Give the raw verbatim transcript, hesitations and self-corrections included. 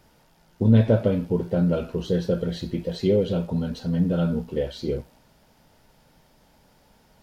Una etapa important del procés de precipitació és el començament de la nucleació.